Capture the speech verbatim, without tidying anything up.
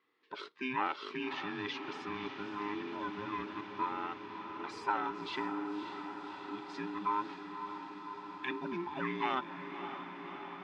הכי שיש בסרט הזה, אבל עשה זה שהוא הוציא ממך. אין פה במקום